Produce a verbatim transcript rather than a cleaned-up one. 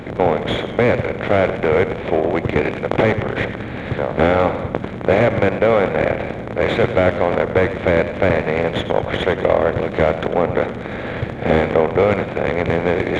going cement and try to do it before we get it in the papers. Yeah. Now, they haven't been doing that. They sit back on their big fat fanny and smoke a cigar and look out the window and don't do anything, and then they